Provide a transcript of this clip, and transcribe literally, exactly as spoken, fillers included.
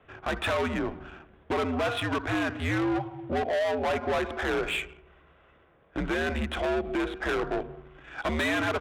I tell you, but unless you repent, you will all likewise perish. And then he told this parable. A man had a